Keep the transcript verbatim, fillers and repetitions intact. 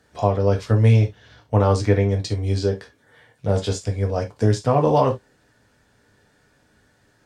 Potter. Like for me, when I was getting into music, and I was just thinking like, there's not a lot of